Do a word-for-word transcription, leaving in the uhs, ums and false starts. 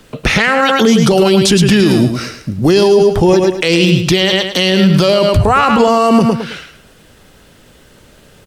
apparently going to do will put a dent in the problem.